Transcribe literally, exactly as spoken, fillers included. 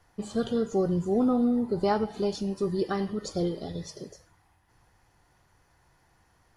Im Viertel wurden Wohnungen, Gewerbeflächen sowie ein Hotel errichtet.